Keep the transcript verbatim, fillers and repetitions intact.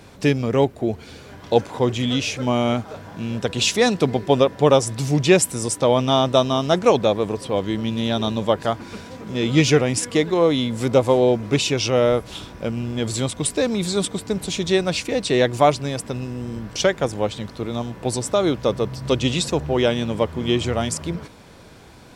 W tym roku obchodziliśmy takie święto, bo po, po raz dwudziesty została nadana nagroda we Wrocławiu imienia Jana Nowaka Jeziorańskiego i wydawałoby się, że w związku z tym i w związku z tym, co się dzieje na świecie, jak ważny jest ten przekaz właśnie, który nam pozostawił to, to, to dziedzictwo po Janie Nowaku Jeziorańskim,